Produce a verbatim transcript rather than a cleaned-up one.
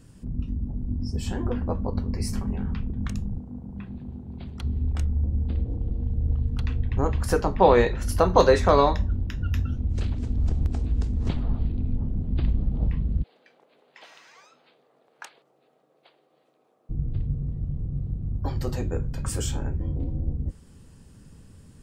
Słyszałem go chyba po tej stronie. No, chcę tam poje... chcę tam podejść, halo? On tutaj był, tak słyszałem.